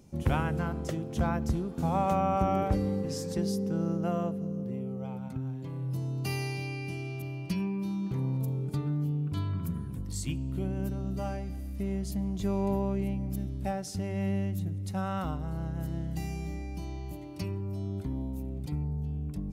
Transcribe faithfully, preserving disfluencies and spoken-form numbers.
Try not to try too hard, it's just a lovely ride. The secret of life is enjoying the passage of time.